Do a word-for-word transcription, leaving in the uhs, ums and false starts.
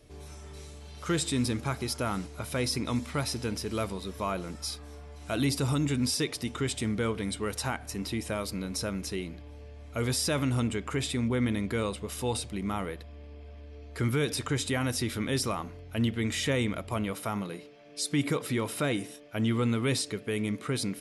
Christians in Pakistan are facing unprecedented levels of violence. At least one hundred sixty Christian buildings were attacked in two thousand seventeen. Over seven hundred Christian women and girls were forcibly married. Convert to Christianity from Islam and you bring shame upon your family. Speak up for your faith and you run the risk of being imprisoned